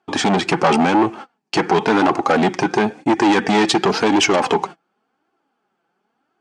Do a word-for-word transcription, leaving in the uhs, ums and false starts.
της είναι σκεπασμένο και ποτέ δεν αποκαλύπτεται, είτε γιατί έτσι το θέλησε ο αυτοκράτορας.